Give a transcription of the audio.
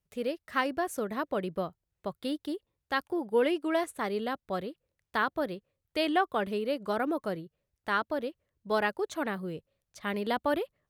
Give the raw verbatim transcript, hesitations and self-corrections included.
ଥିରେ ଖାଇବା ସୋଢ଼ା ପଡ଼ିବ, ପକେଇକି ତାକୁ ଗୋଳେଇଗୁଳା ସାରିଲା ପରେ ତାପରେ ତେଲ କଢ଼େଇରେ ଗରମ କରି ତାପରେ ବରାକୁ ଛଣା ହୁଏ, ଛାଣିଲା ପରେ